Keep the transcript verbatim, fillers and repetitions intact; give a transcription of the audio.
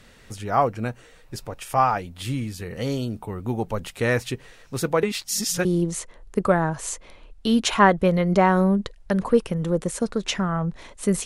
de áudio, né? Spotify, Deezer, Anchor, Google Podcast. Você pode... Leaves, the grass, each had been endowed and quickened with a subtle charm since